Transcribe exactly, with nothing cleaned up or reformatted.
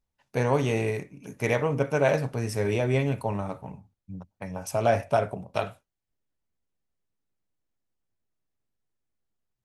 Pero oye, quería preguntarte era eso, pues si se veía bien con la, con, en la sala de estar como tal.